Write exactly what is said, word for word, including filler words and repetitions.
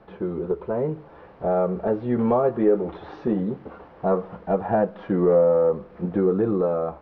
to the plane. Um, as you might be able to see, I've, I've had to uh, do a little uh,